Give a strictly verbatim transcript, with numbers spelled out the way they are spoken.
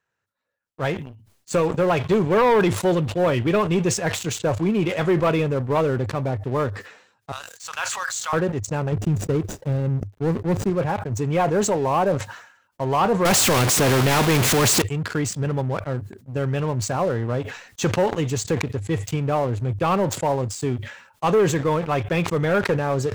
right? So they're like, dude, we're already full employed. We don't need this extra stuff. We need everybody and their brother to come back to work. Uh, so that's where it started. It's now nineteen states, and we'll we'll see what happens. And yeah, there's a lot of a lot of restaurants that are now being forced to increase minimum or their minimum salary, right? Chipotle just took it to fifteen dollars. McDonald's followed suit. Others are going, like Bank of America now is at